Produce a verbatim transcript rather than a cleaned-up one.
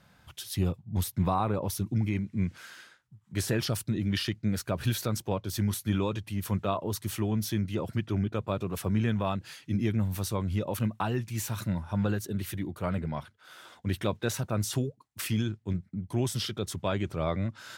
Sie mussten Ware aus den umgebenden Gesellschaften irgendwie schicken. Es gab Hilfstransporte. Sie mussten die Leute, die von da aus geflohen sind, die auch mit- und Mitarbeiter oder Familien waren, in irgendeiner Versorgung hier aufnehmen. All die Sachen haben wir letztendlich für die Ukraine gemacht. Und ich glaube, das hat dann so viel und einen großen Schritt dazu beigetragen,